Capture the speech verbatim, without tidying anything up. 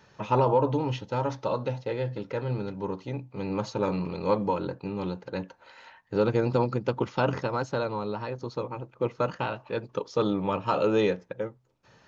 مرحلة برضو مش هتعرف تقضي احتياجك الكامل من البروتين من مثلا من وجبة ولا اتنين ولا تلاتة. عايز اقول لك ان انت ممكن تاكل فرخة مثلا ولا حاجة، توصل لمرحلة تاكل فرخة علشان توصل للمرحلة ديت، فاهم؟